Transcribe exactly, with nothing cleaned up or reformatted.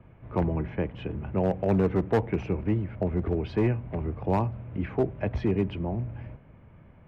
comme on le fait actuellement. On, on ne veut pas que survivre, on veut grossir, on veut croître. Il faut attirer du monde.